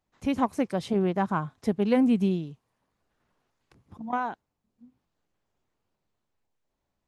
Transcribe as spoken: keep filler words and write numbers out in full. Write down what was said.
ที่ท็อกซิกกับชีวิตอะค่ะถือเป็นเรื่องดีๆเพราะว่า